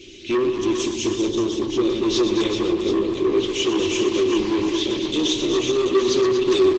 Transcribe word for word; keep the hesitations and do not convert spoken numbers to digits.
Kierowcy przechodzący przez rozwiązania, które przynoszą do innych, został, że zamknięty.